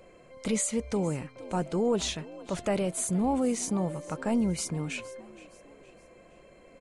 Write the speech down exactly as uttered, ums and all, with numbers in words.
Тресвятое, подольше, повторять снова и снова, пока не уснешь.